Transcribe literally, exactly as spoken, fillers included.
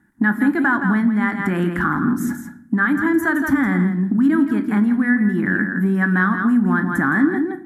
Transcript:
Now think about when that day comes. Nine times out of ten, we don't get anywhere near the amount we want done